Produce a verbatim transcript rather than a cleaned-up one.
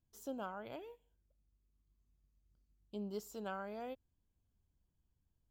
scenario, in this scenario,